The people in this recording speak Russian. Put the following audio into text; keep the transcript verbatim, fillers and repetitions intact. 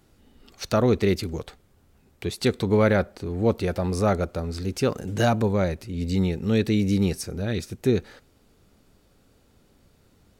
второй, третий год. То есть те, кто говорят, вот я там за год там взлетел, да, бывает единица, но это единица, да, если ты